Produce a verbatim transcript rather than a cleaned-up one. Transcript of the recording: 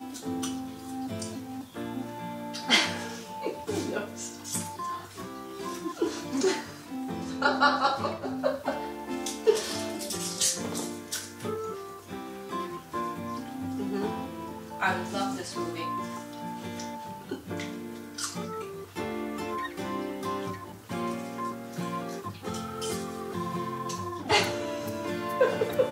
Mm-hmm. I would love this movie.